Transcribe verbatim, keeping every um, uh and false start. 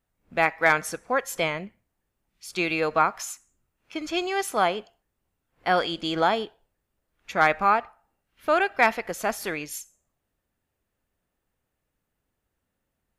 background support stand, studio box, continuous light, L E D light, tripod, photographic accessories.